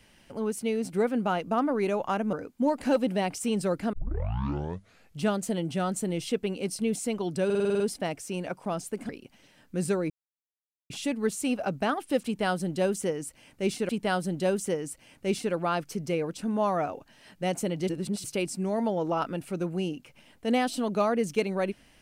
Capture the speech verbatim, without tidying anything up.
Saint Louis News, driven by Bomarito Automotive. More COVID vaccines are coming. Johnson and Johnson is shipping its new single-dose vaccine across the country. Missouri should receive about fifty thousand doses. They should fifty thousand doses. They should arrive today or tomorrow. That's in addition to the state's normal allotment for the week. The National Guard is getting ready.